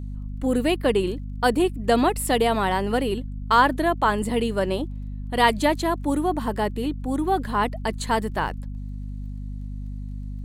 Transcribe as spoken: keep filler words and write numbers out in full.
पूर्वेकडील अधिक दमट सड्या माळांवरील आर्द्र पानझडी वने राज्याच्या पूर्व भागातील पूर्व घाट आच्छादतात.